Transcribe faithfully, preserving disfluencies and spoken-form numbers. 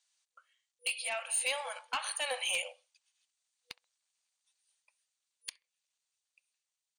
Ik jou de film in acht en in heal.